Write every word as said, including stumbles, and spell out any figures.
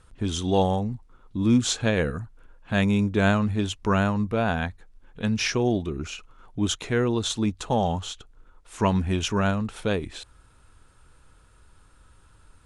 his long, loose hair, hanging down his brown back and shoulders, was carelessly tossed from his round face.